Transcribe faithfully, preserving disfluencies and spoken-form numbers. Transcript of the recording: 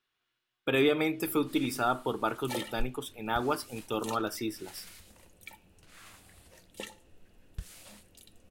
Previamente fue utilizada por barcos británicos en aguas en torno a las islas.